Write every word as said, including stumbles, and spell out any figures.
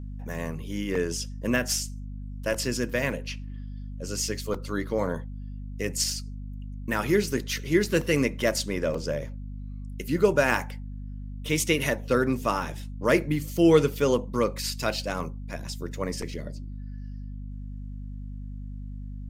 man. He is, and that's that's his advantage as a six foot three corner. It's now here's the here's the thing that gets me though, Zay. If you go back, K-State had third and five right before the Phillip Brooks touchdown pass for twenty-six yards.